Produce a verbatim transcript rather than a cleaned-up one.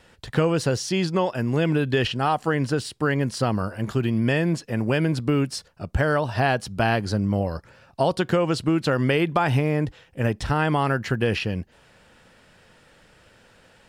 Tecovas has seasonal and limited edition offerings this spring and summer, including men's and women's boots, apparel, hats, bags, and more. All Tecovas boots are made by hand in a time-honored tradition.